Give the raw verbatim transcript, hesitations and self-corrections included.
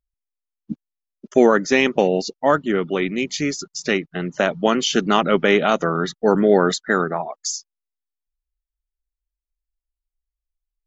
For examples, arguably Nietzsche's statement that one should not obey others, or More's paradox.